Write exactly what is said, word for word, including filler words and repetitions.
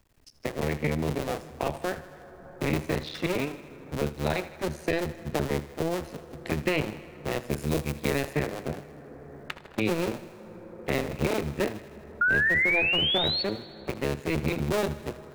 Secretary Mugila's offer. He said she would like to send the reports today. Eso es lo que quiere hacer, ¿verdad? He and he did. This is a contraction. He didn't say he would